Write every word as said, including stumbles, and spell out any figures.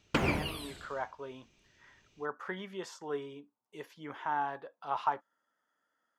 understanding you correctly, where previously if you had a high